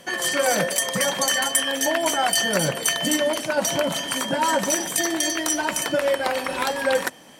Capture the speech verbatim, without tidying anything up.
Der vergangenen Monate. Die Unterschriften, da sind sie in den Lasträdern alle.